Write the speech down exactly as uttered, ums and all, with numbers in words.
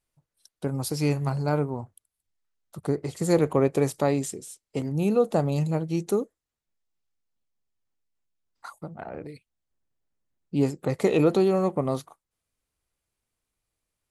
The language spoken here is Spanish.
pero no sé si es más largo, porque es que se recorre tres países. El Nilo también es larguito. ¡Ah, jue madre! Y es, es que el otro yo no lo conozco.